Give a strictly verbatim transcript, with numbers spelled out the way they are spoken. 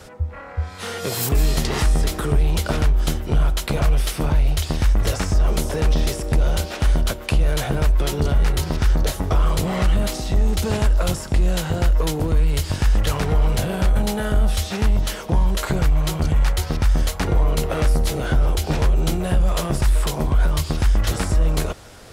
If we disagree, I'm not gonna fight. There's something she's got, I can't help but like. If I want her too bad, I'll scare her away. Don't want her enough, she won't come away. Want us to help, would never ask for help. Just sing